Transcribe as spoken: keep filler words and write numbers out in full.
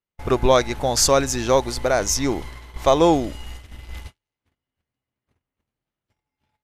para o blog Consoles e Jogos Brasil. Falou!